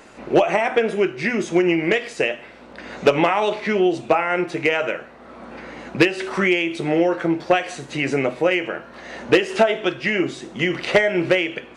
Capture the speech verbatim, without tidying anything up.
What happens with juice when you mix it, the molecules bond together. This creates more complexities in the flavor. This type of juice, you can vape